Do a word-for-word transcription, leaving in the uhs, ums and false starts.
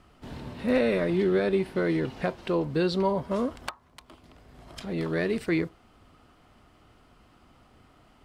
Hey, are you ready for your Pepto-Bismol, huh? Are you ready for your